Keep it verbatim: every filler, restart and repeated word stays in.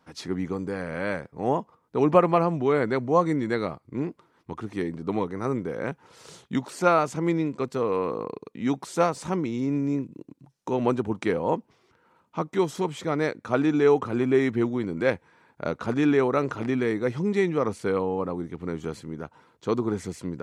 아, 지금 이건데, 어? 올바른 말 하면 뭐해? 내가 뭐 하겠니, 내가? 응? 뭐 그렇게 이제 넘어가긴 하는데. 육사삼이 님 거, 저, 육사삼이 님 거 먼저 볼게요. 학교 수업 시간에 갈릴레오 갈릴레이 배우고 있는데, 아, 갈릴레오랑 갈릴레이가 형제인 줄 알았어요. 라고 이렇게 보내주셨습니다. 저도 그랬었습니다.